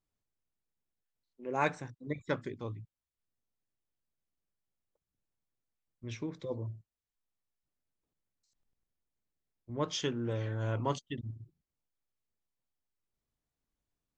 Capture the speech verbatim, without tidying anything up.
بالعكس احنا هنكسب في ايطاليا. نشوف طبعا. ماتش ال ماتش ال-